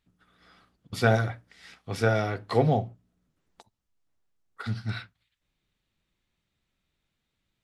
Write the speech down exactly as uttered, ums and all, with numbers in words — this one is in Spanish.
O sea, o sea, ¿cómo?